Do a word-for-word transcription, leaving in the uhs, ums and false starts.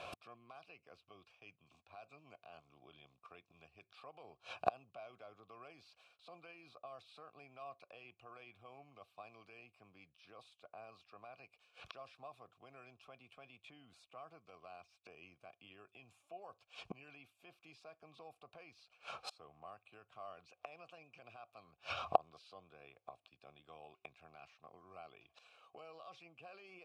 Dramatic as both Hayden Paddon and William Creighton hit trouble and bowed out of the race. Sundays are certainly not a parade home. The final day can be just as dramatic. Josh Moffat, winner in twenty twenty-two, started the last day that year in fourth, nearly fifty seconds off the pace. So mark your cards. Anything can happen on the Sunday of the Donegal International Rally. Well, Oisin Kelly